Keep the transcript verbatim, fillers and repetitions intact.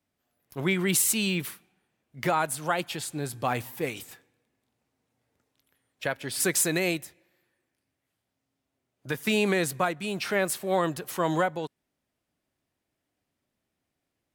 We receive God's righteousness by faith. Chapter six and eight, the theme is by being transformed from rebels